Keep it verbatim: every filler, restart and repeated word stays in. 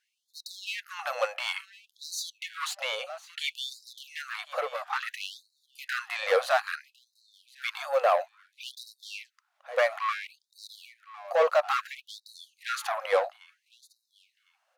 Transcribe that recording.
बुंदोंमोन दि दिवसनि गिबि खेराइ फोरबो फालिथाय गोदान दिल्लीयाव जागोन। बिनि उनाव बेंगलुरु, कलकाता बायदि राजथावनियाव